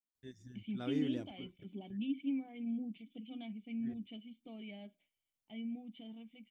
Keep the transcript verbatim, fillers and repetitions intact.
Sí, sí, Es la Biblia, infinita, pues. es, es larguísima, hay muchos personajes, hay Sí. muchas historias, hay muchas reflexiones